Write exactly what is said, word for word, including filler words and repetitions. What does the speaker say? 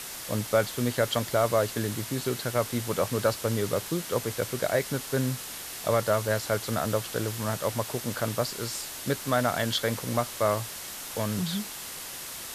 Und weil es für mich halt schon klar war, ich will in die Physiotherapie, wurde auch nur das bei mir überprüft, ob ich dafür geeignet bin. Aber da wäre es halt so eine Anlaufstelle, wo man halt auch mal gucken kann, was ist mit meiner Einschränkung machbar. Und Mhm.